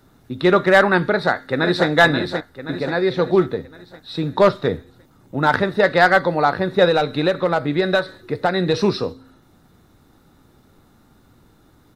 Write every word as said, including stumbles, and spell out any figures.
y quiero crear una empresa, que nadie se engañe y que nadie se oculte, sin coste, una agencia que haga como la agencia del alquiler con las viviendas que están en desuso.